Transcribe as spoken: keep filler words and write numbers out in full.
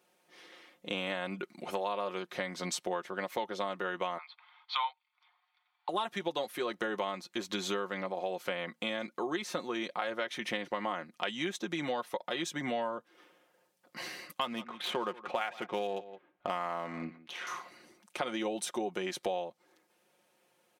and with a lot of other kings in sports. We're going to focus on Barry Bonds. So, a lot of people don't feel like Barry Bonds is deserving of the Hall of Fame, and recently I have actually changed my mind. I used to be more, I used to be more on the sort of classical, um, kind of the old school baseball